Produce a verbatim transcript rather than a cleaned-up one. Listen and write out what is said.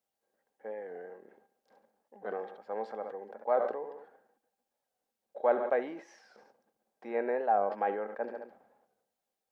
Eh, bueno, nos pasamos a la pregunta cuatro. ¿Cuál país tiene la mayor cantidad?